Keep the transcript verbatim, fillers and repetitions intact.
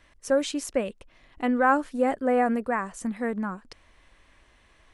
So she spake, and Ralph yet lay on the grass and heard not.